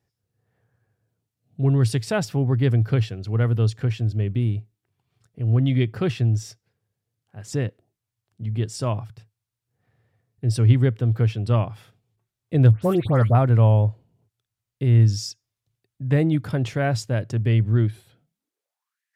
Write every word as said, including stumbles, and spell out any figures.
When we're successful, we're given cushions, whatever those cushions may be. And when you get cushions, that's it. You get soft. And so he ripped them cushions off. And the funny part about it all is then you contrast that to Babe Ruth.